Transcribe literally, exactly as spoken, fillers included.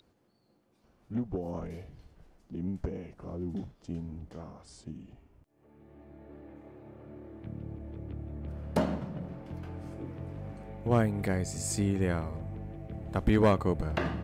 Любой limpe kalu jin kasi.我应该是死了，tapi我可不。